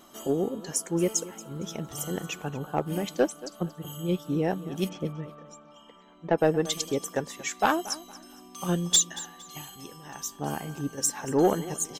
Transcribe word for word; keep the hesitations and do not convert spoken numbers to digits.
froh, dass du jetzt endlich ein bisschen Entspannung haben möchtest und mit mir hier meditieren möchtest. Und dabei wünsche ich dir jetzt ganz viel Spaß und äh, ja, wie immer erstmal ein liebes Hallo und herzlich